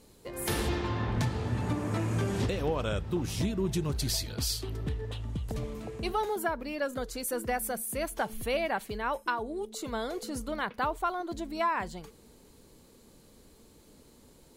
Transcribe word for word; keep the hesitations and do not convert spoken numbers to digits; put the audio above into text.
É hora do Giro de Notícias. E vamos abrir as notícias dessa sexta-feira, afinal, a última antes do Natal, falando de viagem.